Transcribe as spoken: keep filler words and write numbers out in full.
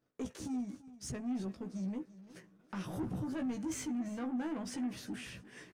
et qui s'amuse, entre guillemets, à reprogrammer des cellules normales en cellules souches.